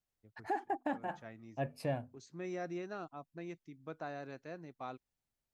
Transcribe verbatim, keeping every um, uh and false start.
या कुछ चाइनीज है। अच्छा। उसमें यार ये ना अपना ये तिब्बत आया रहता है नेपाल